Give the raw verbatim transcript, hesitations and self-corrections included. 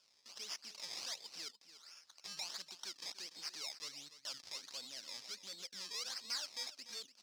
Fisken er sjovt hjem. Vi var så begyndt at det sker, da vi anprøvede Grønland også, ikke? Men, men ellers meget fisk begyndt.